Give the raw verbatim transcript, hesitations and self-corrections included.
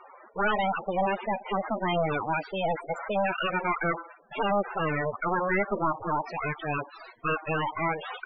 Rather, the University of Pennsylvania, where she is the senior editor of Penn Sound, a remarkable poetry effort that urged